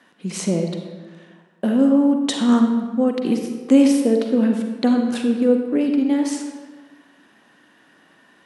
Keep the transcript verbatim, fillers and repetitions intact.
He said, "O tongue, what is this that you have done through your greediness?"